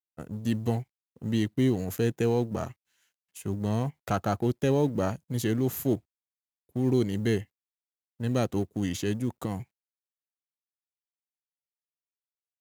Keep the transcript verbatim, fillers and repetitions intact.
díbọ́n bíi pé òun fẹ́ tẹ́wọ́ gbà, ṣùgbọ́n kàkà kó tẹ́wọ́ gbà níṣe ló fò kúrò níbẹ̀ nígbà tó ku ìṣẹ́jú kan.